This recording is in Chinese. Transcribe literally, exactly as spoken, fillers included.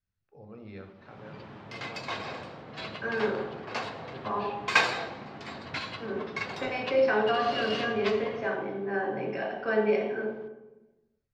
我们也看看。嗯，好。嗯，非非常高兴听您分享您的那个观点，嗯。